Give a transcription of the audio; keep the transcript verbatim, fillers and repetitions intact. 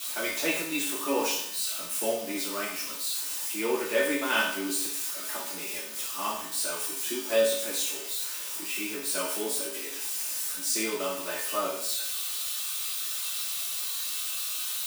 Having taken these precautions and formed these arrangements, he ordered every man who was to accompany him to arm himself with two pairs of pistols, which he himself also did, concealed under their clothes.